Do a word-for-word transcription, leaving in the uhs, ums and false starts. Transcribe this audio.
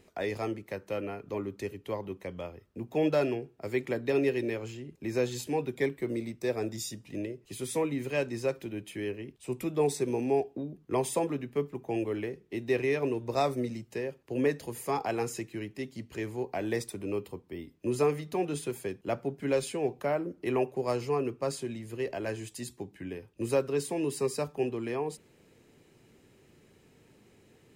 à Irambikatana dans le territoire de Kabare. Nous condamnons avec la dernière énergie les agissements de quelques militaires indisciplinés qui se sont livrés à des actes de tuerie, surtout dans ces moments où l'ensemble du peuple congolais est derrière nos braves militaires pour mettre fin à l'insécurité qui prévaut à l'est de notre pays. Nous invitons de ce fait la population au calme et l'encourageons à ne pas se livrer à la justice populaire. Nous adressons nos sincères condoléances